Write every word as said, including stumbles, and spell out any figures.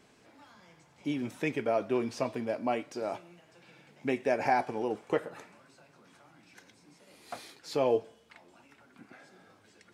even think about doing something that might uh, make that happen a little quicker. So